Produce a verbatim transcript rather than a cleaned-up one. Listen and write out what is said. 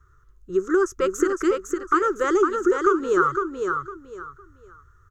இவ்ளோ ஸ்பெக்ஸ் இருக்கு, ஆனா விலை இவ்ளோ கம்மியா?